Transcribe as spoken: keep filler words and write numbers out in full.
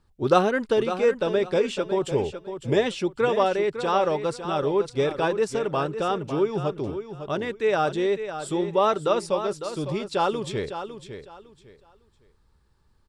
ઉદાહરણ તરીકે, તમે કહી શકો છો, મેં શુક્રવારે ચાર ઓગસ્ટના રોજ ગેરકાયદેસર બાંધકામ જોયું હતું અને તે આજે સોમવાર દસ ઓગસ્ટ સુધી ચાલુ છે.